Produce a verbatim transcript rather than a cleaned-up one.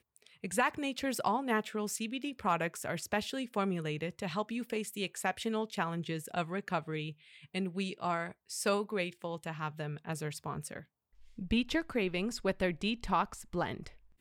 Exact Nature's all-natural C B D products are specially formulated to help you face the exceptional challenges of recovery, and we are so grateful to have them as our sponsor. Beat your cravings with their Detox Blend.